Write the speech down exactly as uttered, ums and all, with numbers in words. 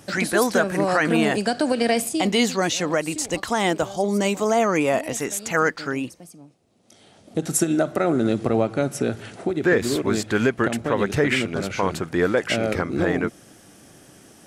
pre-build-up in Crimea? And is Russia ready to declare the whole naval area as its territory? This was deliberate provocation as part of the election campaign of